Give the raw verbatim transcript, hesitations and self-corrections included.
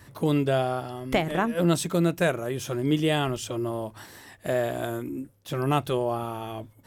seconda terra. È una seconda terra. Io sono emiliano, sono, eh, sono nato a